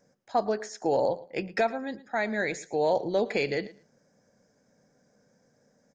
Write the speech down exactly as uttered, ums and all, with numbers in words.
Public School, a government primary school located